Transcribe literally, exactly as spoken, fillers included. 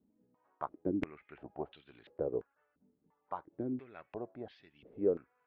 pactando los presupuestos del Estado, pactando la propia sedición